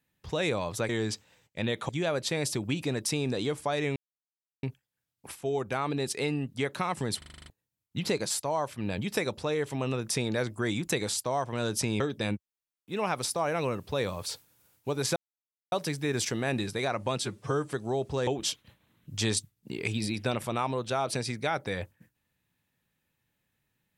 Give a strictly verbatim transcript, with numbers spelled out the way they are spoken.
playoffs. Like there's, and you have a chance to weaken a team that you're fighting for dominance in your conference. You take a star from them. You take a player from another team. That's great. You take a star from another team. Hurt them. You don't have a star. You're not going to the playoffs. What the Celtics did is tremendous. They got a bunch of perfect role play coach. Just he's he's done a phenomenal job since he's got there.